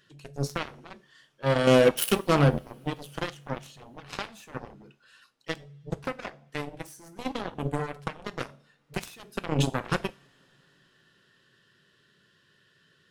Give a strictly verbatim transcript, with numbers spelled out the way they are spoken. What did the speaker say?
şirketin sahibi e, tutuklanabilir. Bir süreç başlayabilir. Her şey olabilir. E, bu kadar dengesizliğin olduğu bir ortamda da dış yatırımcılar hadi